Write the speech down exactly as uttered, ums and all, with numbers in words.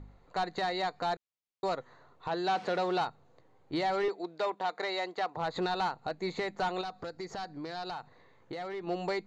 सरकारच्या या कार्यावर हल्ला चढवला। यावेळी उद्धव ठाकरे यांच्या भाषणाला अतिशय चांगला प्रतिसाद मिळाला। यावेळी मुंबईत